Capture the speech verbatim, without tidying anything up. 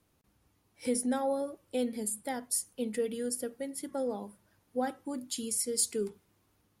His novel "In His Steps" introduced the principle of "What would Jesus do?